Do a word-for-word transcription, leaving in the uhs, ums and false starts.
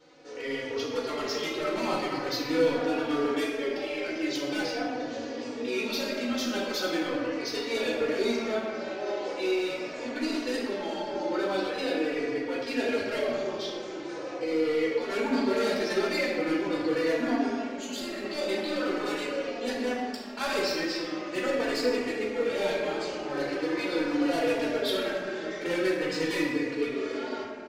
Eh, por supuesto a Marcelito Hermoa, que nos recibió tan amablemente aquí, aquí en su casa. Y vos sabés que no es una cosa menor, porque es el día del periodista. Y el periodista es como, como la mayoría de, de cualquiera de los trabajos. Eh, con algunos colegas que se va bien, con algunos colegas no. Sucede en, todo, en todos los lugares. Y hasta a veces, de no parecer este tipo de almas, como la que termino de nombrar a esta persona realmente excelente, que